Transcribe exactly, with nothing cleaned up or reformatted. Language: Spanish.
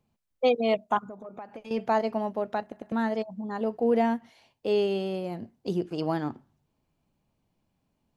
Eh, tanto por parte de padre como por parte de madre, es una locura. eh, y, y bueno,